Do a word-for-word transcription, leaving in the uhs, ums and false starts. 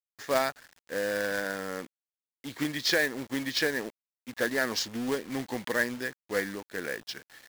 fa eh, i quindicenne, un quindicenne italiano su due non comprende quello che legge.